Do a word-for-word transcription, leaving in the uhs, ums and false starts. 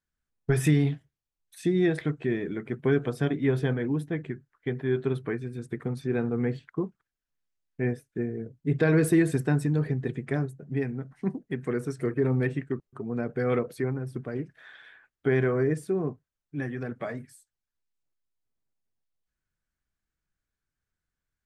Pues sí, sí es lo que, lo que puede pasar y o sea, me gusta que gente de otros países esté considerando México, este, y tal vez ellos están siendo gentrificados también, ¿no? Y por eso escogieron México como una peor opción a su país, pero eso le ayuda al país.